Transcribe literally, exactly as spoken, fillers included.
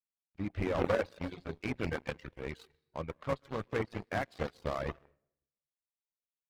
V P L S uses an Ethernet interface on the customer-facing access side